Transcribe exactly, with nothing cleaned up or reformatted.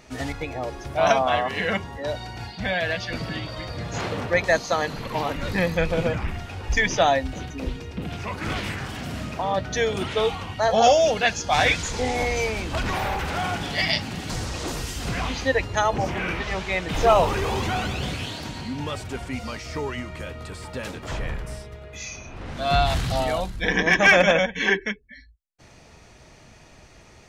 Anything else? Uh, my view. Yep. Yeah, that shows pretty weakness. Break that sign on. Two signs. Oh, dude, those. That, oh, that spikes? Dang. Shit. You just did a combo from the video game itself. You must defeat my Shoryuken to stand a chance. Uh, uh.